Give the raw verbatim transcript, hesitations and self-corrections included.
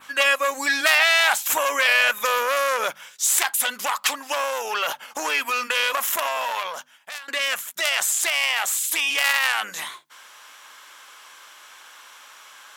Never will last forever. Sex and rock and roll, we will never fall. And if this is the end,